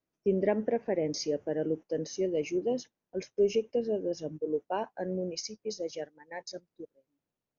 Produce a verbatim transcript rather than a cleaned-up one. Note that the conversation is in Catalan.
Tindran preferència per a l'obtenció d'ajudes els projectes a desenvolupar en municipis agermanats amb torrent.